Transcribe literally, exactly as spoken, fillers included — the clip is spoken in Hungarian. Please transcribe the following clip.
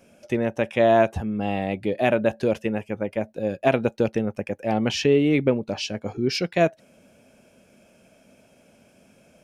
történeteket, meg eredet történeteket, eredet történeteket elmeséljék, bemutassák a hősöket.